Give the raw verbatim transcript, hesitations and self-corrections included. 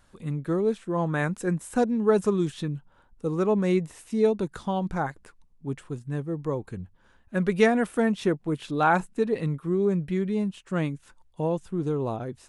In girlish romance and sudden resolution, the little maid sealed a compact which was never broken, and began a friendship which lasted and grew in beauty and strength all through their lives.